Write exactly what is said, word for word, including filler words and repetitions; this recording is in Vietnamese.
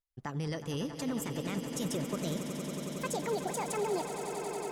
tạo nên lợi thế cho nông sản Việt Nam trên trường quốc tế, phát triển công nghiệp hỗ trợ trong nông nghiệp.